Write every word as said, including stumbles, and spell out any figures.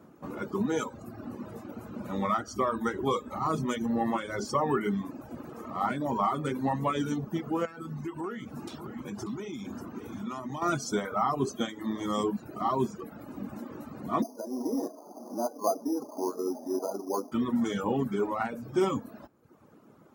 at the mill. And when I started making, look, I was making more money that summer than, I ain't gonna lie, I was making more money than people who had a degree. And to me, in my mindset, I was thinking, you know, I was, I'm staying in. And that's what I did for those years. I worked in the mill, did what I had to do.